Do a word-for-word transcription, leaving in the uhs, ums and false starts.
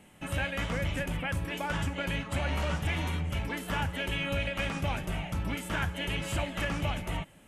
Celebrating festival, jubilee, joyful thing. We started the raving gun. We started the shouting gun.